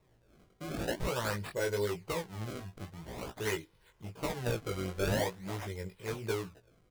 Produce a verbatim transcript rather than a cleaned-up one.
Zipper lines, by the way, don't need to be straight. You can have the result using an ended